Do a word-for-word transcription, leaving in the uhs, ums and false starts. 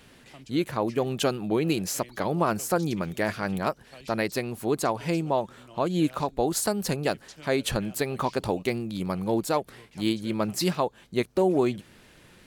以求用盡每年十九萬新移民嘅限額，但係政府就希望可以確保申請人係循正確嘅途徑移民澳洲，而移民之後亦都會